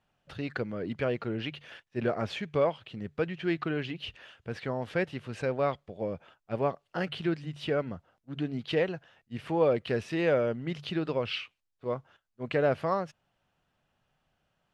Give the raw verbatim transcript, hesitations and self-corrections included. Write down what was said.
comme euh, hyper écologique, c'est le- un support qui n'est pas du tout écologique parce qu'en fait, il faut savoir pour euh, avoir un kilo de lithium ou de nickel, il faut euh, casser euh, mille kilos de roche. Tu vois. Donc à la fin,